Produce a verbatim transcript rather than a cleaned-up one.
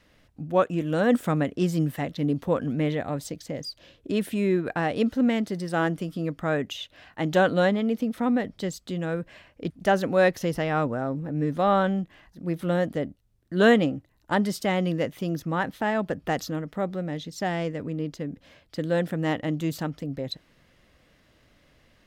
what you learn from it is, in fact, an important measure of success. If you uh, implement a design thinking approach and don't learn anything from it, just, you know, it doesn't work, so you say, oh, well, and move on. We've learned that learning, understanding that things might fail, but that's not a problem, as you say, that we need to, to learn from that and do something better.